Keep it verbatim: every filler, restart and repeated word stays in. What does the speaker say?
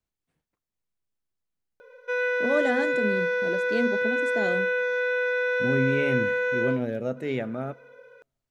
Hola Anthony, a los tiempos, ¿cómo has estado? Muy bien, y bueno, de verdad te llamaba